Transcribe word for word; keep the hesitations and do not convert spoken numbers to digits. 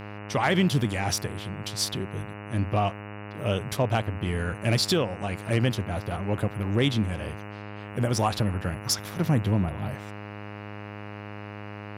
driving to the gas station, which is stupid, and bought a twelve pack of beer. And I still, like, I eventually passed out and woke up with a raging headache. And that was the last time I ever drank. I was like, what am I doing in my life?